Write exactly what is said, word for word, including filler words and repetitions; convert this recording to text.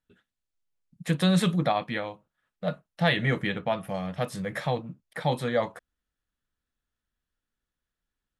就真的是不达标，那他也没有别的办法，他只能靠靠着要